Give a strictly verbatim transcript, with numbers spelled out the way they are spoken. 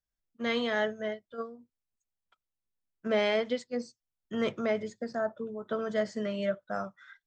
नहीं यार, मैं तो मैं जिसके नहीं, मैं जिसके साथ हूँ वो तो मुझे ऐसे नहीं रखता।